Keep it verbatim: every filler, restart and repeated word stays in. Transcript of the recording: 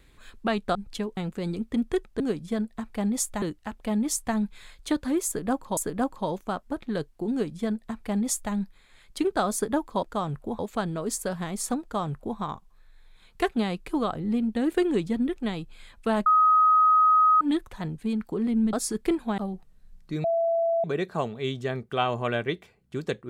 Bày tỏ châu Âu về những tin tức từ người dân Afghanistan từ Afghanistan cho thấy sự đau khổ, sự đau khổ và bất lực của người dân Afghanistan, chứng tỏ sự đau khổ còn của họ và nỗi sợ hãi sống còn của họ. Các ngài kêu gọi liên đới với người dân nước này và nước thành viên của Liên minh ở sự kinh hoàng. Tuyên bởi Đức Hồng y Jean-Claude Hollerich, Chủ tịch